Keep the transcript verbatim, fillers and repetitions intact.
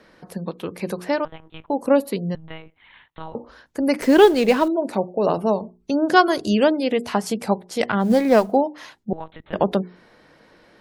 같은 것도 계속 새로 생기고 그럴 수 있는데 근데 그런 일이 한번 겪고 나서 인간은 이런 일을 다시 겪지 않으려고 뭐 어쨌든 어떤